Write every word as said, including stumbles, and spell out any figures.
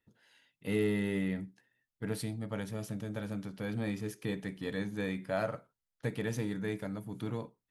Eh, pero sí, me parece bastante interesante. Entonces me dices que te quieres dedicar, te quieres seguir dedicando a futuro